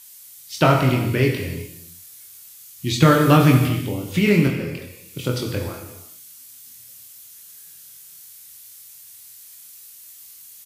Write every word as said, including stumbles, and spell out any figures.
stop eating bacon. You start loving people and feeding them bacon, if that's what they want.